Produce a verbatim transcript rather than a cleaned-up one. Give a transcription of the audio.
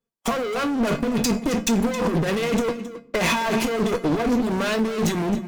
hollan no politique ƴetti goto danejo e haakejo waɗi ɗi maneji mum